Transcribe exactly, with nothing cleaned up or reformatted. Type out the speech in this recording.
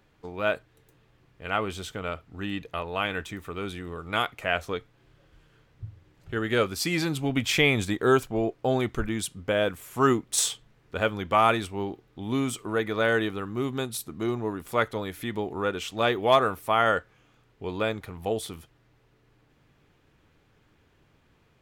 let, and I was just going to read a line or two for those of you who are not Catholic. Here we go. The seasons will be changed. The earth will only produce bad fruits. The heavenly bodies will lose regularity of their movements. The moon will reflect only feeble reddish light. Water and fire will lend convulsive